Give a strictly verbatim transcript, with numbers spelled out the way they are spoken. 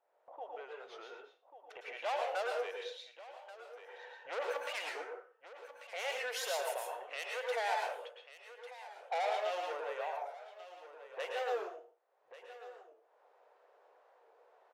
Cool businesses. If you don't know this, your computer and your cell phone and your tablet all know where they are. They know